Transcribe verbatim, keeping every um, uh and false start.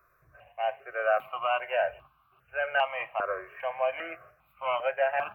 مسیر رفت و برگشت. ضمن همه فرای شمالی فاقد هر